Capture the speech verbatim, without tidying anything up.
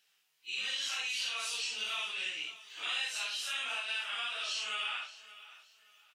אם אין לך אי אפשר לעשות שום דבר בגדי. מה יצא? שסתם בעדה, אמרת לשון הרע.